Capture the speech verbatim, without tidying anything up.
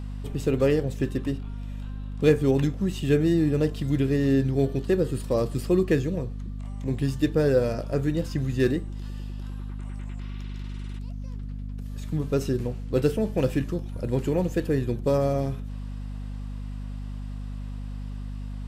Spécial barrière, on se fait T P. Bref, alors du coup, si jamais il y en a qui voudraient nous rencontrer, bah ce sera, ce sera l'occasion. Donc n'hésitez pas à, à venir si vous y allez. Est-ce qu'on peut passer? Non. Bah de toute façon, on a fait le tour. Adventureland, en fait, ouais, ils ont pas...